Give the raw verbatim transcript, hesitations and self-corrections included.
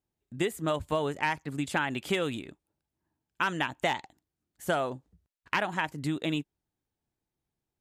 this mofo is actively trying to kill you. I'm not that. So I don't have to do anything.